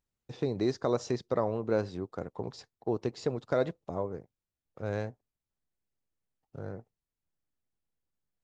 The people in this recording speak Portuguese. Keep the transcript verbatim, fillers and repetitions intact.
defender a escala seis para um no Brasil, cara. Como que você. Pô, tem que ser muito cara de pau, velho. É, é.